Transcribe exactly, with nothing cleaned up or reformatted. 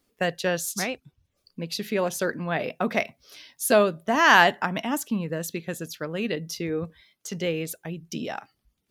that just right. makes you feel a certain way. Okay. So that I'm asking you this because it's related to today's idea.